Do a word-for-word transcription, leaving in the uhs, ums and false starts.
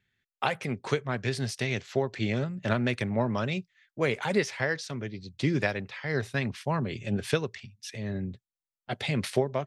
I can quit my business day at four p.m. and I'm making more money. Wait, I just hired somebody to do that entire thing for me in the Philippines, and I pay him four bucks